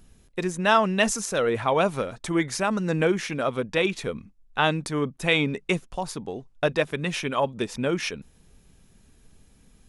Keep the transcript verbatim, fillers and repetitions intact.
It is now necessary, however, to examine the notion of a datum, and to obtain, if possible, a definition of this notion.